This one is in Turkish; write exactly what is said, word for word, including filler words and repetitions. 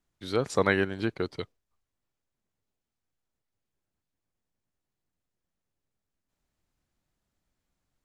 Güzel. Sana gelince kötü.